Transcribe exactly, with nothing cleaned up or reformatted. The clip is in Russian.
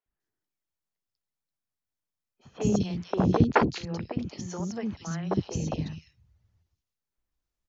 Серия десять, четвертый, пятьсот восьмая серия.